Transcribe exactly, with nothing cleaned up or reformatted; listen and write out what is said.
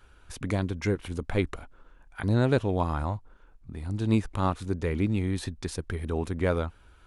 This began to drip through the paper, and in a little while the underneath part of the Daily News had disappeared altogether.